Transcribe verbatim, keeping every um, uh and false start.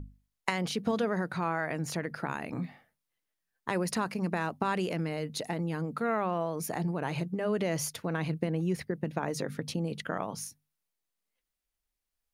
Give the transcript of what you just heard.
And she pulled over her car and started crying. I was talking about body image and young girls and what I had noticed when I had been a youth group advisor for teenage girls.